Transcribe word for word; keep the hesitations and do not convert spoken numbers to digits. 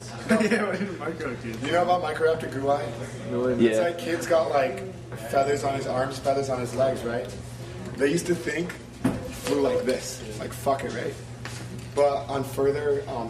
Yeah, what did Marco do? You know about Microraptor Guai? No, yeah. It's like kids got like feathers on his arms, feathers on his legs, right? They used to think he flew like this, like fuck it, right? But on further um,